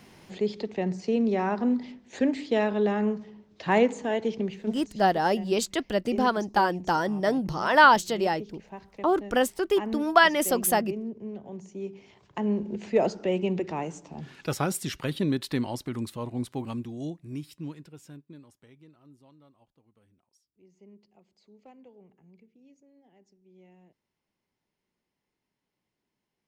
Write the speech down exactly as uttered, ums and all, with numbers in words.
verpflichtet werden, zehn Jahren, fünf Jahre lang teilzeitig, nämlich ಗೀತ್ಗಾರ ಎಷ್ಟು ಪ್ರತಿಭಾವಂತ ಅಂತ ನಂಗ್ ಬಹಳ ಆಶ್ಚರ್ಯ ಆಯ್ತು. ಅವ್ರ ಪ್ರಸ್ತುತಿ ತುಂಬಾನೇ ಸೊಗಸಾಗಿತ್ತು. Für aus Belgien begeistern. Das heißt, Sie sprechen mit dem Ausbildungsförderungsprogramm Duo nicht nur Interessenten in Ostbelgien an, sondern auch darüber hinaus. Wir sind auf Zuwanderung angewiesen, also wir